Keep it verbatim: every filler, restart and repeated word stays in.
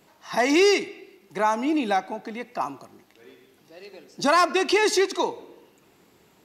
है ही ग्रामीण इलाकों के लिए काम करने के लिए। जरा आप देखिए इस चीज को,